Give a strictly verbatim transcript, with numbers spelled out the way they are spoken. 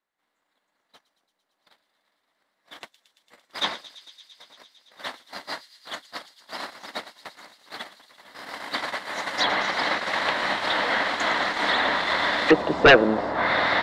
fifty-seven.